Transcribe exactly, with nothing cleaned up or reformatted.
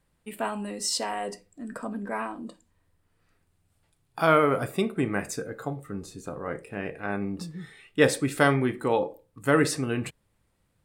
you found those shared and common ground? Oh, I think we met at a conference, is that right, Kate? And mm-hmm. yes, we found we've got very similar interests.